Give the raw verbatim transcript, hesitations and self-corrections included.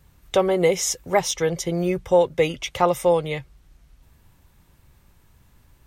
Dominis restaurant in Newport Beach, California.